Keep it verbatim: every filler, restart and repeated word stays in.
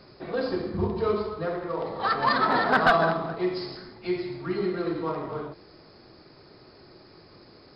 Listen, poop jokes never get old. um, it's, it's really, really funny, but